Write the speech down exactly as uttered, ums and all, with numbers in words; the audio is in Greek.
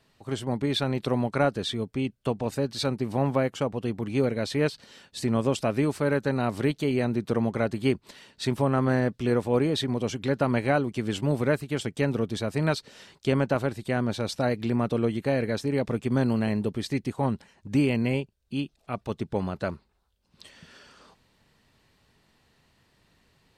Χρησιμοποίησαν οι τρομοκράτες, οι οποίοι τοποθέτησαν τη βόμβα έξω από το Υπουργείο Εργασίας στην οδό Σταδίου, φέρεται να βρει και η αντιτρομοκρατική. Σύμφωνα με πληροφορίες, η μοτοσικλέτα μεγάλου κυβισμού βρέθηκε στο κέντρο της Αθήνας και μεταφέρθηκε άμεσα στα εγκληματολογικά εργαστήρια προκειμένου να εντοπιστεί τυχόν ντι εν έι ή αποτυπώματα.